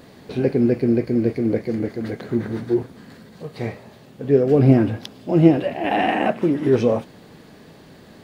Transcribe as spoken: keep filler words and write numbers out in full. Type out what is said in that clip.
Licking, licking, licking, licking, licking, licking, licking. Okay, I do that one hand. One hand. Ah, pull your ears off.